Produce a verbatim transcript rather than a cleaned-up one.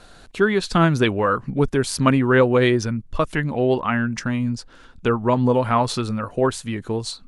Curious times they were, with their smutty railways and puffing old iron trains, their rum little houses and their horse vehicles,